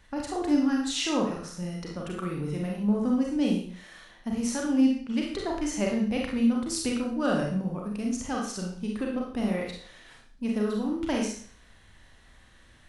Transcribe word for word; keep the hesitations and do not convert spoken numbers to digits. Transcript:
I told him I was sure Elsmere did not agree with him any more than with me, and he suddenly lifted up his head and begged me not to speak a word more against Helston. He could not bear it. If there was one place...